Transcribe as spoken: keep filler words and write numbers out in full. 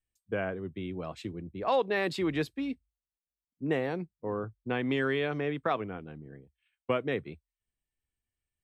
that it would be, well, she wouldn't be old Nan. She would just be Nan or Nymeria, maybe. Probably not Nymeria, but maybe.